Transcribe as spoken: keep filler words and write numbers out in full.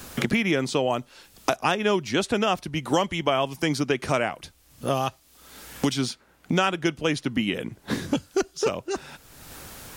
Wikipedia and so on, I, I know just enough to be grumpy by all the things that they cut out, uh, which is not a good place to be in. So,